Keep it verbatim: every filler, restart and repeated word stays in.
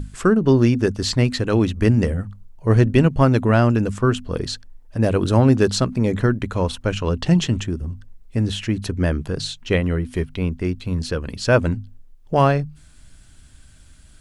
Ferda believed that the snakes had always been there, or had been upon the ground in the first place, and that it was only that something occurred to call special attention to them in the streets of Memphis, January fifteenth, eighteen seventy-seven. Why?